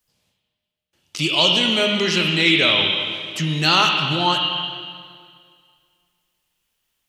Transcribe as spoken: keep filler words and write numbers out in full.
The other members of NATO do not want